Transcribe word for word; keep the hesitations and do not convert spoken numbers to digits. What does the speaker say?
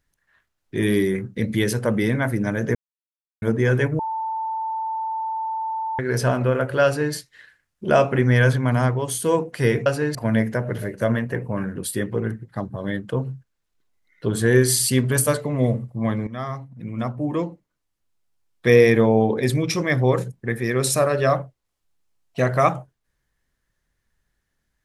Eh, empieza también a finales de los días de junio, regresando a las clases. La primera semana de agosto, que clases conecta perfectamente con los tiempos del campamento. Entonces, siempre estás como, como en una, en un apuro, pero es mucho mejor. Prefiero estar allá que acá.